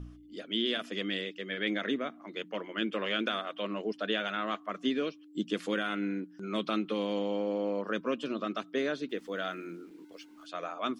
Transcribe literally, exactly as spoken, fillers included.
y a mí hace que me, que me venga arriba, aunque por momentos, lógicamente, a todos nos gustaría ganar más partidos y que fueran no tantos reproches, no tantas pegas y que fueran pues más al avance.